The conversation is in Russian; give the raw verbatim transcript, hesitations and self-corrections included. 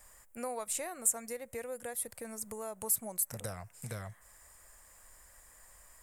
Ну, вообще, на самом деле, первая игра все-таки у нас была Boss Monster. Да, да.